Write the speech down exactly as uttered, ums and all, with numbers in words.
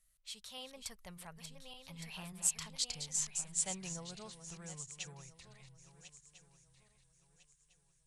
She came and took them from him, and her hands touched his, sending a little thrill of joy through him.